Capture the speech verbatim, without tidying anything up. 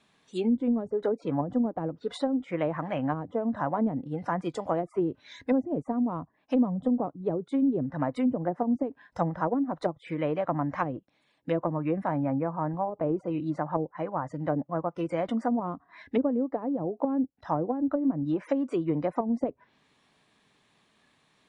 遣專案小組前往中國大陸協商處理肯尼亞將台灣人遣返至中國一事，美國星期三話希望中國以有尊嚴同埋尊重嘅方式同台灣合作處理呢一個問題。美國國務院發言人約翰柯比四月二十號喺華盛頓外國記者中心話，美國了解有關台灣居民以非自願嘅方式